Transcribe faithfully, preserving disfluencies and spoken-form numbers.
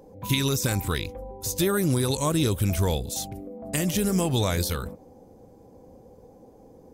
keyless entry, steering wheel audio controls, engine immobilizer,